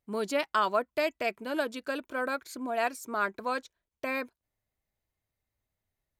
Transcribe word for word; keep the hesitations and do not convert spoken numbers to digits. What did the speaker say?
म्हजे आवडटे technological products म्हळ्यार स्मार्ट वॉच, टॅब